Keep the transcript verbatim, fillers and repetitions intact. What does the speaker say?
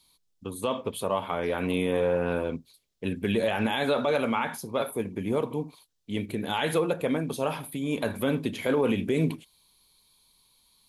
بالظبط بصراحة يعني آه، البلي... يعني عايز بقى لما عكسك بقى في البلياردو، يمكن عايز اقول لك كمان بصراحة في ادفانتج حلوة للبنج.